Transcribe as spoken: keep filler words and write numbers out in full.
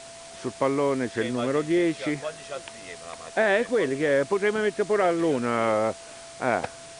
sul pallone c'è il numero dieci. Eh, quelli che potremmo mettere pure a luna. Eh.